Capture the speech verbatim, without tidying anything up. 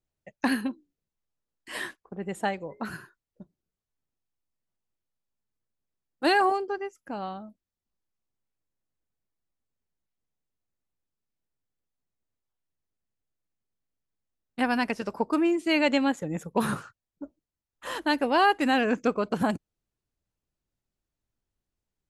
これで最後。え、本当ですか？やっぱなんかちょっと国民性が出ますよね、そこ。なんかわーってなるとことなんか